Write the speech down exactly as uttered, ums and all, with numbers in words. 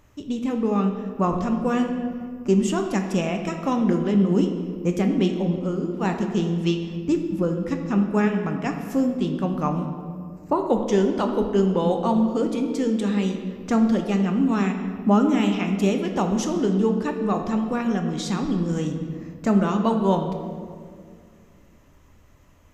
đi theo đoàn vào tham quan, kiểm soát chặt chẽ các con đường lên núi để tránh bị ùn ứ và thực hiện việc tiếp vận khách tham quan bằng các phương tiện công cộng. Phó Cục trưởng Tổng cục Đường bộ ông Hứa Chính Trương cho hay, trong thời gian ngắm hoa, mỗi ngày hạn chế với tổng số lượng du khách vào tham quan là mười sáu nghìn người, trong đó bao gồm